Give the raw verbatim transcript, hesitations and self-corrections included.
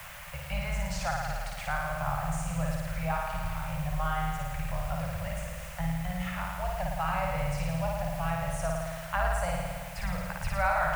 it is instructive to travel about and see what's preoccupying the minds of people in other places, and, and how, what the vibe is, you know, what the vibe is. So I would say through, throughout our